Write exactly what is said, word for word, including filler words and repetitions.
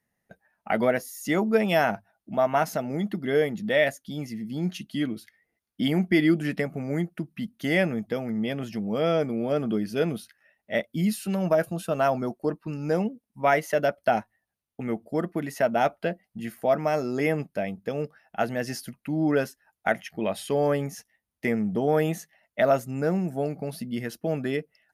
Agora, se eu ganhar uma massa muito grande, dez, quinze, vinte quilos, em um período de tempo muito pequeno, então em menos de um ano, um ano, dois anos, é, isso não vai funcionar, o meu corpo não vai se adaptar. O meu corpo ele se adapta de forma lenta, então as minhas estruturas, articulações, tendões, elas não vão conseguir responder